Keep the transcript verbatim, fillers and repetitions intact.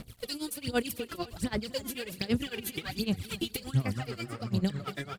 Yo tengo un frigorífico, o sea, yo tengo un frigorífico, hay un frigorífico allí y tengo una caja de leche con mi nombre.